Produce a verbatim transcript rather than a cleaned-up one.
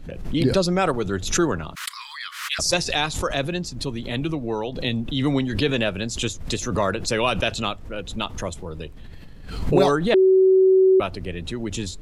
It yeah. doesn't matter whether it's true or not. Best ask for evidence until the end of the world, and even when you're given evidence, just disregard it and say, "Well, that's not that's not trustworthy." Well, or yeah, about to get into, which is